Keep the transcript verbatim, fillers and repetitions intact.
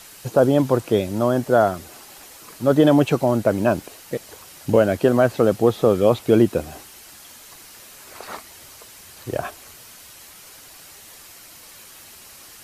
Está bien porque no entra, no tiene mucho contaminante. Bueno, aquí el maestro le puso dos piolitas. Ya.